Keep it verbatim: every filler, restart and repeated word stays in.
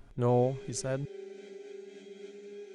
No, he said.